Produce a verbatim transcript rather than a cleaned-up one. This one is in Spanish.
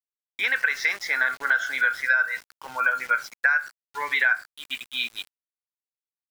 Tiene presencia en algunas universidades, como la Universidad Rovira i Virgili.